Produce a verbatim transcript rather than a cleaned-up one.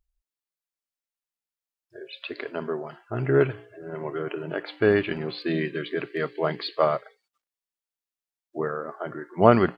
There's ticket number one hundred, and then we'll go to the next page and you'll see there's going to be a blank spot where one hundred one would